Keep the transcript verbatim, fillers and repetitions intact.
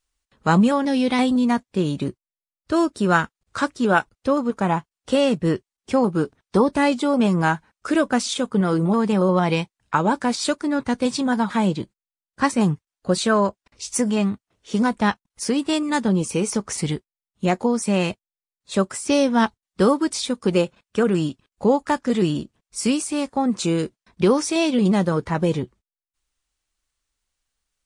和名の由来になっている。当帰は、下記は頭部から頸部、胸部、胴体上面が黒褐色の羽毛で覆われ、泡褐色の縦縞が入る。河川、湖沼、湿原、干潟、水田などに生息する。夜行性。食性は動物食で魚類、甲殻類、水生昆虫、両生類などを食べる。